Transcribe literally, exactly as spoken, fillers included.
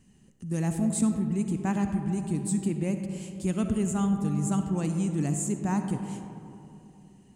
de la fonction publique et parapublique du Québec qui représente les employés de la C E P A C